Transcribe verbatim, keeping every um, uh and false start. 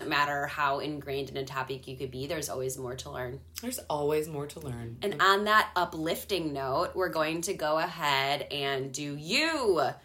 No matter how ingrained in a topic you could be, there's always more to learn. There's always more to learn. And on that uplifting note, we're going to go ahead and do you.